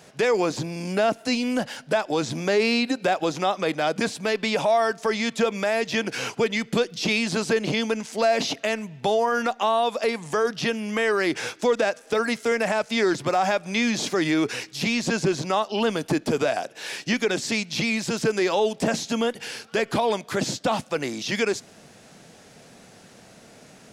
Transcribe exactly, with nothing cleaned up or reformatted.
There was nothing that was made that was not made. Now, this may be hard for you to imagine when you put Jesus in human flesh and born of a Virgin Mary for that thirty-three and a half years. But I have news for you. Jesus is not limited to that. You're going to see Jesus in the Old Testament. They call him Christophanies. You're going to